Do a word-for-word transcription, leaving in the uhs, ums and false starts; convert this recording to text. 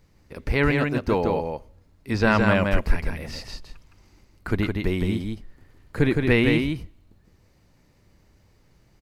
Appearing, Appearing at the door, door is our, is our male protagonist. protagonist. Could it, Could it be? Could it, Could it be? be